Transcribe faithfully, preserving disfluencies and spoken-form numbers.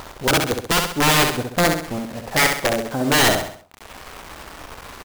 one of the first layers of defense when attacked by a Chimera.